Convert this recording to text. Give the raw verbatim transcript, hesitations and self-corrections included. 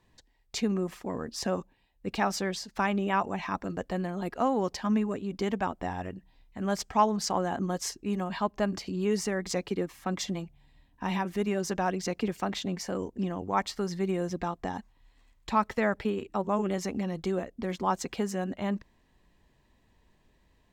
to move forward. So the counselor's finding out what happened, but then they're like, oh, well, tell me what you did about that, and and let's problem solve that, and let's, you know, help them to use their executive functioning. I have videos about executive functioning, so, you know, watch those videos about that. Talk therapy alone isn't going to do it. There's lots of kids in, and